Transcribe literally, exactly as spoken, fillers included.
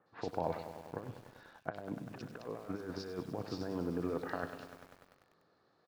football, right? Um, the, the, what's his name in the middle of the park?